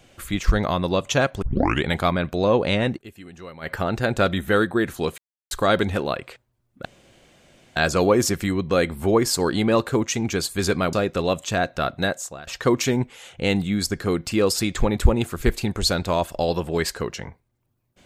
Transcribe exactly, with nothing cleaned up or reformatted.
featuring on the Love Chat, please leave it in a comment below. And if you enjoy my content, I'd be very grateful if you subscribe and hit like. As always, if you would like voice or email coaching, just visit my website, the love chat dot net slash coaching, and use the code T L C twenty twenty for fifteen percent off all the voice coaching.